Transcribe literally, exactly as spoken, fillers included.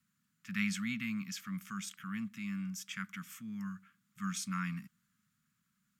Today's reading is from First Corinthians chapter four, verse nine.